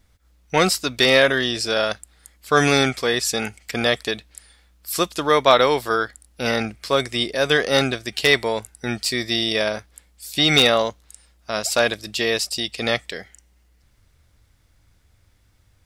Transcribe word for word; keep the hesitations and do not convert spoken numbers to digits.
Once the battery is uh, firmly in place and connected, flip the robot over and plug the other end of the cable into the uh, female uh, side of the J S T connector.